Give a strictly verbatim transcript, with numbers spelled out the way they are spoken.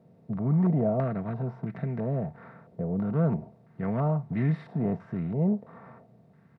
뭔 일이야 라고 하셨을 텐데 네, 오늘은 영화 밀수에 쓰인